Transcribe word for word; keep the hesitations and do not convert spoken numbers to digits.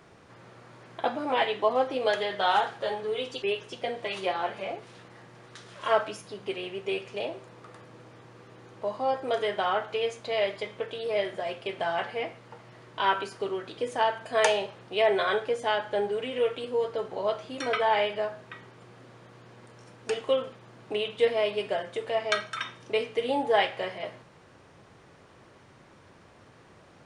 अब हमारी बहुत ही मज़ेदार तंदूरी बेक चिकन तैयार है। आप इसकी ग्रेवी देख लें, बहुत मज़ेदार टेस्ट है, चटपटी है, जायकेदार है। आप इसको रोटी के साथ खाएं या नान के साथ, तंदूरी रोटी हो तो बहुत ही मज़ा आएगा। बिल्कुल मीट जो है ये गल चुका है, बेहतरीन जायका है।